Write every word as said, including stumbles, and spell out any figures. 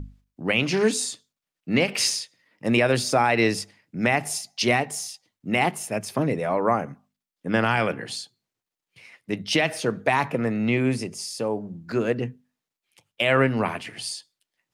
Rangers, Knicks, and the other side is Mets, Jets, Nets. That's funny. They all rhyme. And then Islanders. The Jets are back in the news. It's so good. Aaron Rodgers.